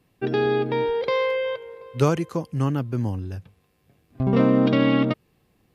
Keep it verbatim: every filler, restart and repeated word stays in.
Dorico nona bemolle.